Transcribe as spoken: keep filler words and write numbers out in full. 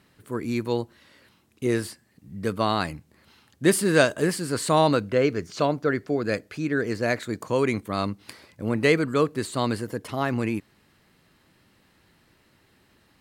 for evil is divine. This is a this is a Psalm of David, Psalm thirty-four, that Peter is actually quoting from. And when David wrote this psalm is at the time when he